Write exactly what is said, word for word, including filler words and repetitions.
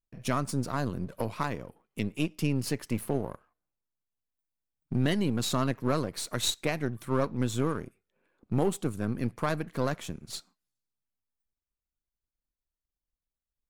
Johnson's Island, Ohio, in eighteen sixty-four. Many Masonic relics are scattered throughout Missouri, most of them in private collections.